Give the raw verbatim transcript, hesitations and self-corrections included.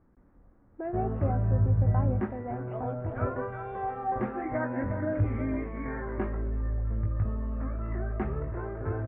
Mermaid tails will be provided for eventually purchase.